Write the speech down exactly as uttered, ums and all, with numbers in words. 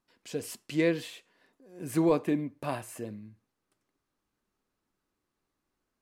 przez pierś złotym pasem.